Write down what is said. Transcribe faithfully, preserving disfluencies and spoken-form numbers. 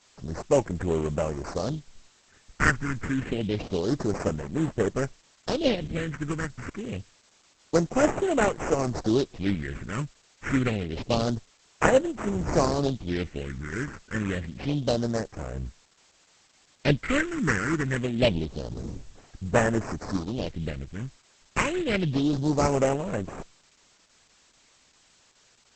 having spoken to a rebellious son. After the two shared their story to a Sunday newspaper, Emma had plans to go back to school. When questioned about Sean Stewart three years ago, she would only respond, "I haven't seen Sean in three or four years, and he hasn't seen Ben in that time." I'm currently married and have a lovely family. Ben is succeeding academically. All we want to do is move on with our lives.